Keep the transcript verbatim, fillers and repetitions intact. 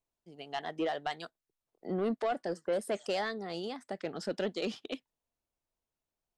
si tienen ganas de ir al baño, no importa, ustedes se quedan ahí hasta que nosotros lleguemos.